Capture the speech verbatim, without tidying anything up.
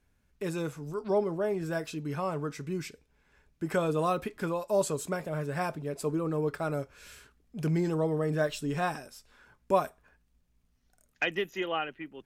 is if Roman Reigns is actually behind Retribution. Because a lot of people, because also SmackDown hasn't happened yet, so we don't know what kind of demeanor Roman Reigns actually has. But I did see a lot of people